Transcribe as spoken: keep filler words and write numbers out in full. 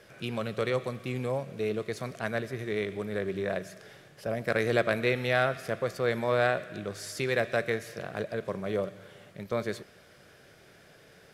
y monitoreo continuo de lo que son análisis de vulnerabilidades. Saben que a raíz de la pandemia se ha puesto de moda los ciberataques al, al por mayor. Entonces,